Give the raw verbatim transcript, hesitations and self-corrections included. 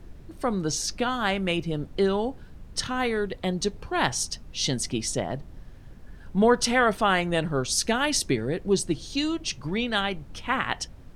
from the sky made him ill, tired, and depressed, Shinsky said. More terrifying than her sky spirit was the huge green-eyed cat